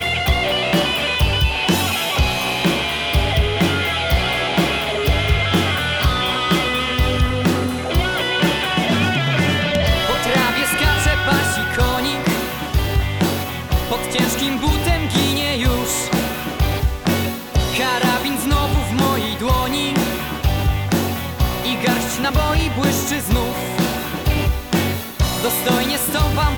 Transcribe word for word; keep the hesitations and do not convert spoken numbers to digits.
Pod ciężkim butem ginie już. Karabin znowu w mojej dłoni i garść naboi błyszczy znów. Dostojnie stąpam